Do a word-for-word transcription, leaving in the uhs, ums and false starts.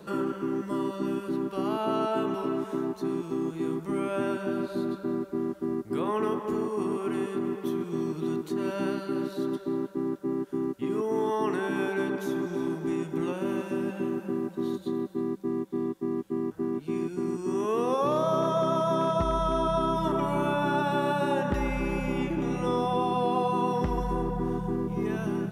I'm all Bible to your breast, gonna put it to the test. You wanted it to be blessed. You already know, yeah.